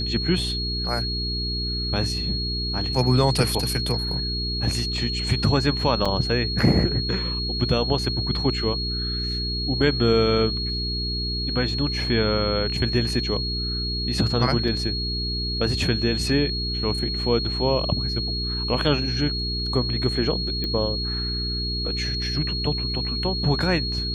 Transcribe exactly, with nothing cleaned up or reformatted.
J'ai plus? Ouais. Vas-y. Allez. Au bout d'un moment, t'as Deux fois. t'as fait le tour, quoi. Vas-y, tu, tu le fais une troisième fois. Non, ça y est. Au bout d'un moment, c'est beaucoup trop, tu vois. Ou même, euh, imaginons, tu fais, euh, tu fais le D L C, tu vois. Il sort un Ouais. nouveau D L C. Vas-y, tu fais le D L C, je le refais une fois, deux fois, après c'est bon. Alors qu'un jeu comme League of Legends, eh ben, bah, tu, tu joues tout le temps, tout le temps, tout le temps pour grind.